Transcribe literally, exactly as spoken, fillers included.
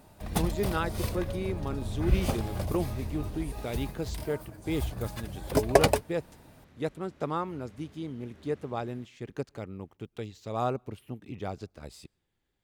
تُہنٛزِ نااِتفٲقی منظوٗری دِنہٕ برٛونٛہہ ہیٚکِو تُہۍ تٲریخس پیٚٹھ پیش گژھنٕچ ضٔروٗرت پیٚتھ یتھ منٛز تمام نزدیٖکی مِلکِیت والٮ۪ن شِرکت کرنُک تہٕ تۄہہِ سوال پرٛژھنُک اِجازت آسہِ۔